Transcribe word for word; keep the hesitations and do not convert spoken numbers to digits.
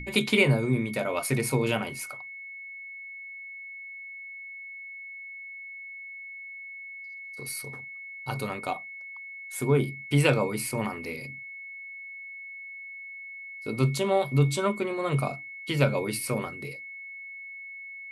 だけ綺麗な海見たら忘れそうじゃないですか。そうそう。あとなんか、すごいピザが美味しそうなんで、そうどっちも、どっちの国もなんかピザが美味しそうなんで、